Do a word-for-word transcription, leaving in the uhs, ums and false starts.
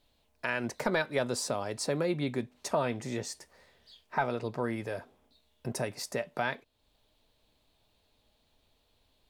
and come out the other side. So maybe a good time to just have a little breather and take a step back.